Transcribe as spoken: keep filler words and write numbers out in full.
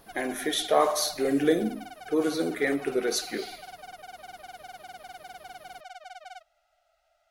and fish stocks dwindling, tourism came to the rescue.